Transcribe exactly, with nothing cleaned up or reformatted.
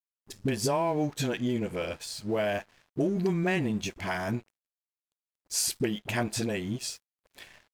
bizarre alternate universe where all the men in Japan speak Cantonese,